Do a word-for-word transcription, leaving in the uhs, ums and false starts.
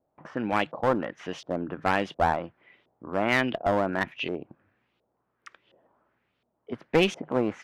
X and Y coordinate system devised by Rand O M F G. It's basically a